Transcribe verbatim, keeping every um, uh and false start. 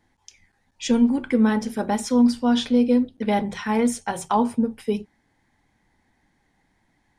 Schon gut gemeinte Verbesserungsvorschläge werden teils als aufmüpfig